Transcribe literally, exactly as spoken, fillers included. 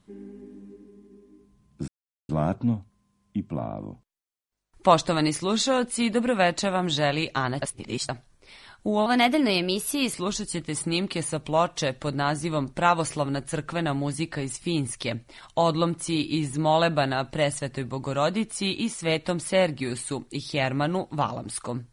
Zlatno i plavo. Poštovani slušaoci, dobroveče vam želi Ana Stilića. U ovoj nedeljnoj emisiji slušat ćete snimke sa ploče pod nazivom Pravoslavna crkvena muzika iz Finske, odlomci iz molebana Presvetoj Bogorodici i Svetom Sergijusu i Hermanu Valamskom.